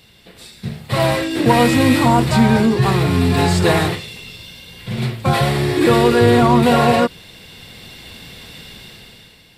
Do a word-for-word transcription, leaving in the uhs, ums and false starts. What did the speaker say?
Wasn't hard to understand. You're the only